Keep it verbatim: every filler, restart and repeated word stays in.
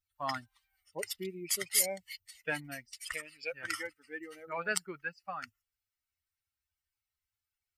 Fine. What speed are you supposed to have? ten megs. ten, is that yeah. pretty good for video and everything? No, that's good, that's fine.